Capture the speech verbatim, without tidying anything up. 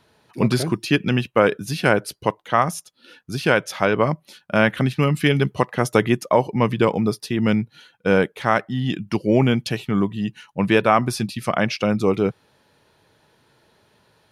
und okay. diskutiert nämlich bei Sicherheitspodcast, sicherheitshalber, äh, kann ich nur empfehlen, den Podcast, da geht es auch immer wieder um das Themen äh, K I, Drohnentechnologie und wer da ein bisschen tiefer einsteigen sollte,